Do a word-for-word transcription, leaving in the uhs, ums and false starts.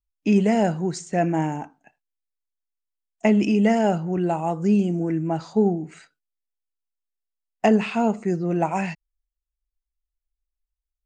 إله السماء، الإله العظيم المخوف، الحافظ العهد